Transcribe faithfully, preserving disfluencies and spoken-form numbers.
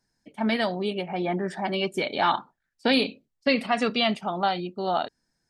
他没等吴懿给他研制出来那个解药，所以所以他就变成了一个